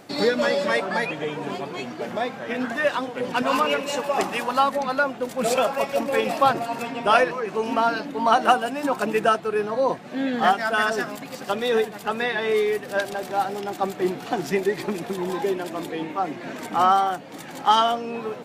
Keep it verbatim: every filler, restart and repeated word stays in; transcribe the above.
Kuya Mike, Mike, Mike. Mike, hindi. Ang, ano man ang hindi, wala akong alam tungkol sa pag-campaign fund. Dahil kung, ma kung maalala ninyo, kandidato rin ako. Mm. At uh, kami, kami ay uh, nag-ano ng campaign funds, hindi kami namimigay ng campaign fund. Uh, ang